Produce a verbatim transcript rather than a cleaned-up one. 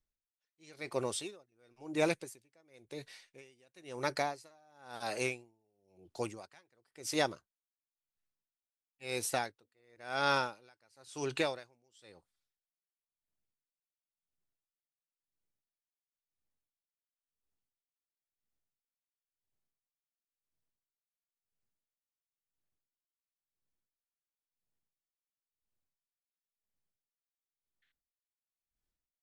y reconocido a nivel mundial específicamente. Ella tenía una casa en Coyoacán, creo que, que se llama. Exacto, que era la Casa Azul, que ahora es un museo.